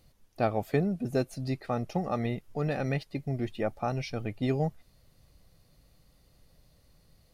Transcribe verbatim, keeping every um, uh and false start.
Daraufhin besetzte die Kwantung-Armee ohne Ermächtigung durch die japanische Regierung